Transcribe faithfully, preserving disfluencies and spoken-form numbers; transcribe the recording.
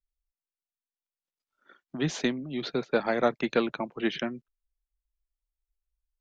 vSim uses a hierarchical composition.